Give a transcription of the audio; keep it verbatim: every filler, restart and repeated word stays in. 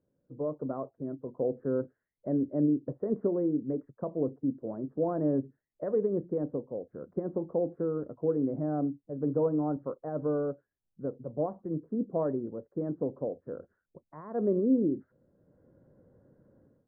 a book about cancel culture, and, and essentially makes a couple of key points. One is everything is cancel culture. Cancel culture, according to him, has been going on forever. The, the Boston Tea Party was cancel culture. Adam and Eve